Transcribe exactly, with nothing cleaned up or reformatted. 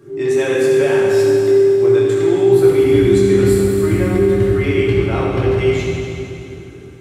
is at its best when the tools that we use give us the freedom to create without limitation.